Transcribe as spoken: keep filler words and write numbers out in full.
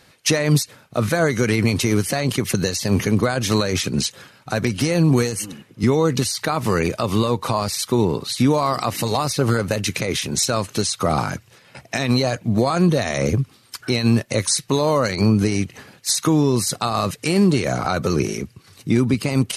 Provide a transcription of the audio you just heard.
James, a very good evening to you. Thank you for this, and congratulations. I begin with your discovery of low-cost schools. You are a philosopher of education, self-described. And yet one day, in exploring the schools of India, I believe, you became